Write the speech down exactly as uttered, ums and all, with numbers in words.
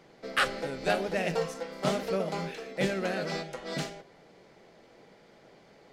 that will dance on the floor and around.